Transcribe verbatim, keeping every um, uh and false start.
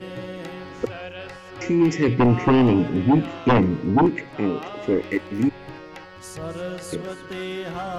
Teams have been training week in, week out for at least